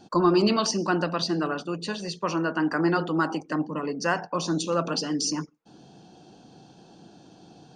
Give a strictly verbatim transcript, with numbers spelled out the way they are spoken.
Com a mínim el cinquanta per cent de les dutxes disposen de tancament automàtic temporalitzat o sensor de presència.